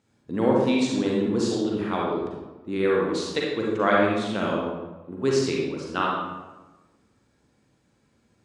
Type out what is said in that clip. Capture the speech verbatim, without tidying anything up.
The northeast wind whistled and howled. The air was thick with driving snow, and Wisting was not